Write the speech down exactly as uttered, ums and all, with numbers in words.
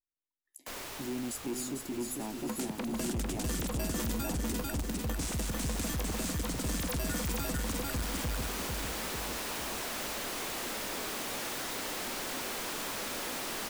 Viene spesso utilizzato per condire piatti condimenti.